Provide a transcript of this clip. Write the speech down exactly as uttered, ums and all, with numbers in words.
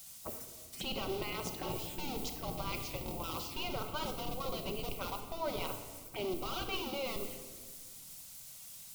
She'd amassed a huge collection while she and her husband were living in California. And Bobby knew